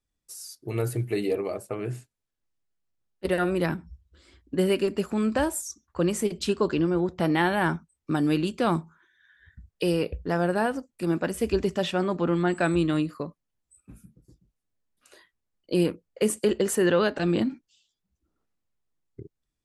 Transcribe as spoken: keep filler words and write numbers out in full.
Es una simple hierba, ¿sabes? Pero mira, desde que te juntas con ese chico que no me gusta nada, Manuelito, eh, la verdad que me parece que él te está llevando por un mal camino, hijo. Eh, ¿es, él, él se droga también?